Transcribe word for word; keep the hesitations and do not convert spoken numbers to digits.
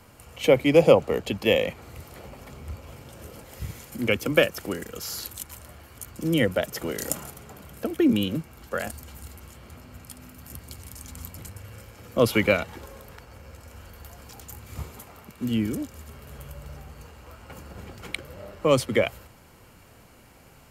Chucky the Helper today. We got some bat squirrels. Near bat squirrel. Don't be mean, brat. What else we got? You. What else we got?